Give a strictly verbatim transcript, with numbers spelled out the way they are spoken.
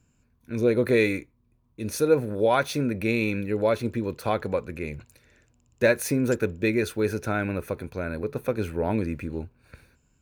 It's like, okay, instead of watching the game, you're watching people talk about the game. That seems like the biggest waste of time on the fucking planet. What the fuck is wrong with you people?